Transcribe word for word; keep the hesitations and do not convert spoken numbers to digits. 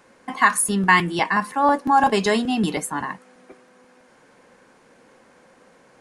تقسیم بندی افراد ما را به جایی نمیرساند.